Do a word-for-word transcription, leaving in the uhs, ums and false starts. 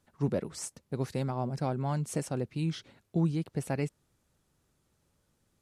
روبروست. به گفته مقامات آلمان سه سال پیش او یک پسر